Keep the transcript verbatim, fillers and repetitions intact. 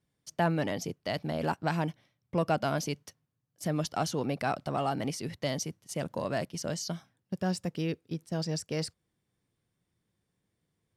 tämmöinen sitten, että meillä vähän blokataan sitten semmoista asua, mikä tavallaan menisi yhteen sitten siellä K V-kisoissa. No tästäkin itse asiassa kes-